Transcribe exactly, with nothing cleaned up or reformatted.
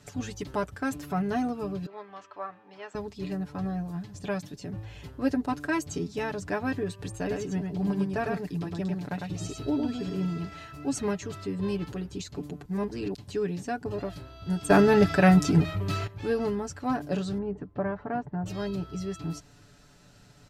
Слушайте подкаст Фанайлова «Вавилон, Москва». Меня зовут Елена Фанайлова. Здравствуйте. В этом подкасте я разговариваю с представителями гуманитарных и богемных профессий о духе времени, о самочувствии в мире политического популизма, теории заговоров, национальных карантинов. «Вавилон, Москва», разумеется, парафраз названия известного